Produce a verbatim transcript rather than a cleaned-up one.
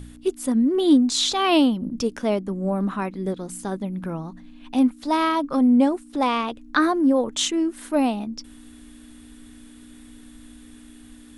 "It's a mean shame," declared the warm-hearted little Southern girl. "And flag or no flag, I'm your true friend."